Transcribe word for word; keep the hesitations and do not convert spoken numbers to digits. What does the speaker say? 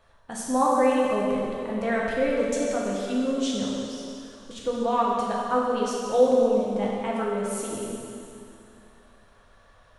A small grating opened, and there appeared the tip of a huge nose, which belonged to the ugliest old woman that ever was seen.